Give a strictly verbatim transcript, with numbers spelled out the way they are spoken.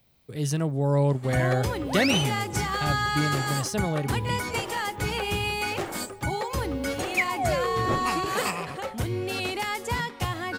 is in a world where demi-humans have been, have been assimilated with people.